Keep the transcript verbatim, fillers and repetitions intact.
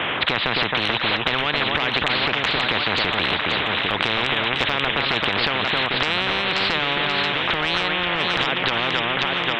Quezon City, and one is Project six in Quezon City. Okay, if I'm not mistaken. So they sell Korean hot dog, hot dog,